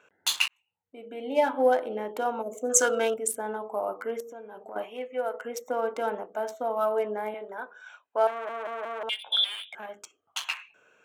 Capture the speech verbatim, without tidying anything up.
Biblia huwa inatoa mafunzo mengi sana kwa Wakristo, na kwa hivyo Wakristo wote wanapaswa wawe nayo na wawe kati.